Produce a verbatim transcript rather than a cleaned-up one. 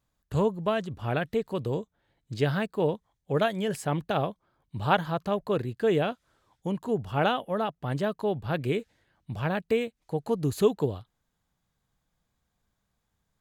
ᱴᱷᱚᱜᱽᱵᱟᱡᱽ ᱵᱷᱟᱲᱟᱴᱮ ᱠᱚᱫᱚ ᱡᱟᱦᱟᱸᱭ ᱠᱚ ᱚᱲᱟᱜ ᱧᱮᱞ ᱥᱟᱢᱴᱟᱣ ᱵᱷᱟᱨ ᱦᱟᱛᱟᱣ ᱠᱚ ᱨᱤᱠᱟᱹᱭᱟ ᱩᱱᱠᱩ ᱵᱷᱟᱲᱟ ᱚᱲᱟᱜ ᱯᱟᱸᱡᱟ ᱠᱚ ᱵᱷᱟᱜᱮ ᱵᱷᱟᱲᱟᱴᱮ ᱠᱚᱠᱚ ᱫᱩᱥᱟᱹᱣ ᱠᱚᱣᱟ ᱾